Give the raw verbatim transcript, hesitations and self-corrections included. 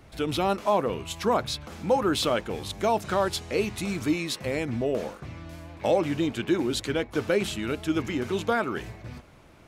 Systems on autos, trucks, motorcycles, golf carts, A T Vs, and more. All you need to do is connect the base unit to the vehicle's battery.